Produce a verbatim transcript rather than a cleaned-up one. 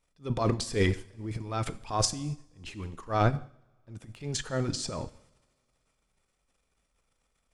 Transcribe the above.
to the bottom safe, and we can laugh at Posse and hue and cry, and at the King's Crown itself.